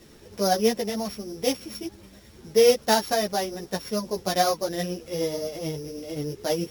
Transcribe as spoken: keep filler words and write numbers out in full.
todavía tenemos un déficit de tasa de pavimentación comparado con el, eh, en, en el país